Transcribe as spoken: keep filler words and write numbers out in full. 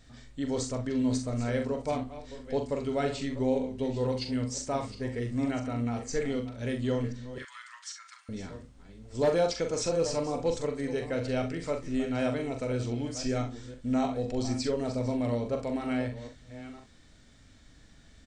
и во стабилноста на Европа, потврдувајќи го долгорочниот став дека иднината на целиот регион е во Европската унија. Владеачката СДСМ потврди дека ќе ја прифати најавената резолуција на опозиционата ВМРО ДПМН